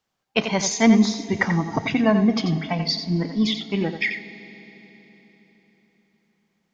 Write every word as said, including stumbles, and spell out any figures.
It has since become a popular meeting place in the East Village.